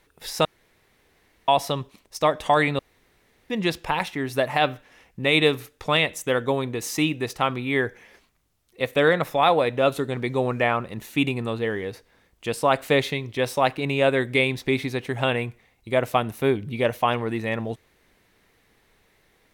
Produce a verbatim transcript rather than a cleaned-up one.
Sun, awesome. Start targeting the, even just pastures that have native plants that are going to seed this time of year. If they're in a flyway, doves are going to be going down and feeding in those areas. Just like fishing, just like any other game species that you're hunting, you got to find the food. You got to find where these animals